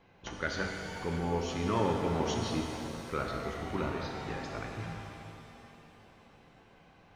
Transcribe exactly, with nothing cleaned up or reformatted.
Su casa, como si no o como si sí, clásicos populares ya están aquí.